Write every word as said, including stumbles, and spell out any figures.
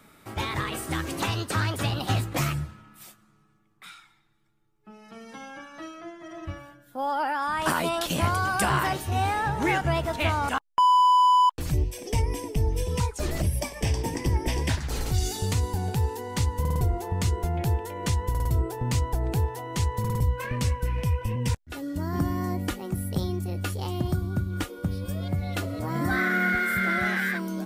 that I stuck ten times in his back. For I, I can't die. Really break a can't die.